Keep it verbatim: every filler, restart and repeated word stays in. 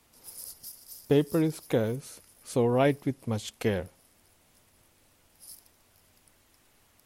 Paper is scarce, so write with much care.